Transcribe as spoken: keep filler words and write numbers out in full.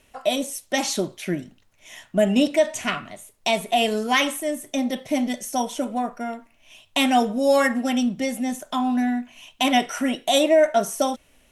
A special treat. Monika Thomas, as a licensed independent social worker, an award-winning business owner, and a creator of social